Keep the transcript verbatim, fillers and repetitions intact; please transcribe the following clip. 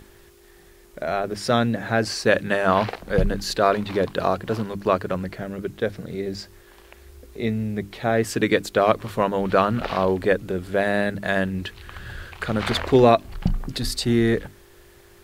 Uh, the sun has set now and it's starting to get dark. It doesn't look like it on the camera, but it definitely is. In the case that it gets dark before I'm all done, I'll get the van and kind of just pull up just here